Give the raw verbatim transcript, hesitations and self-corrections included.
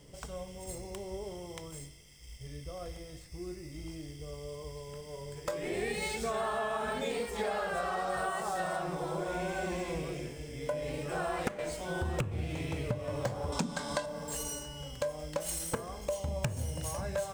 সময় হৃদয়ে স্ফুরিল কৃষ্ণ নিত্য